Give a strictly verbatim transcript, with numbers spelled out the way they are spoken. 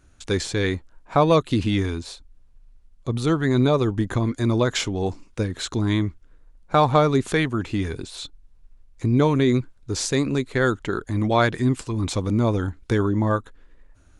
They say, "How lucky he is." Observing another become intellectual, they exclaim, "How highly favored he is." In noting the saintly character and wide influence of another, they remark,